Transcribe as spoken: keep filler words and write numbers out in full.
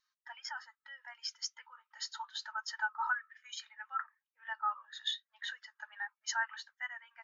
Ta lisas, et töövälistest teguritest soodustavad seda ka halb füüsiline vorm ja ülekaalulisus ning suitsetamine, mis aeglustab vereringet